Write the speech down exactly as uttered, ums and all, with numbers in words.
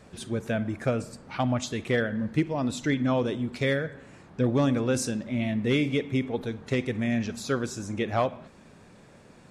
with them because how much they care. And when people on the street know that you care, they're willing to listen, and they get people to take advantage of services and get help.